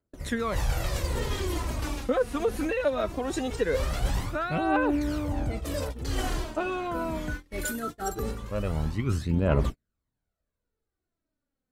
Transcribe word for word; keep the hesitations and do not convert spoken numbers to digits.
強い。うわ、そのスネアは殺しに来てる。ああ。まあでもジグス死んだやろ。